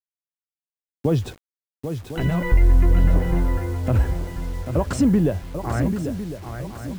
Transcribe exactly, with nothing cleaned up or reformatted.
وجد وجد انا اقسم بالله اقسم بالله